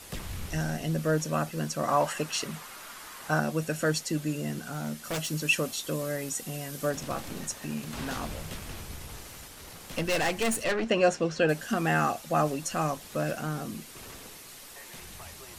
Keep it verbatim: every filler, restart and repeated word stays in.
uh, and the Birds of Opulence are all fiction, uh, with the first two being uh, collections of short stories and the Birds of Opulence being a novel. And then I guess everything else will sort of come out while we talk, but um,